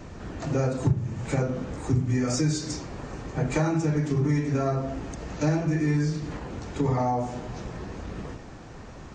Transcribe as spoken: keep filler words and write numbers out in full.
that could, could, could be assist a country to reach that end is to have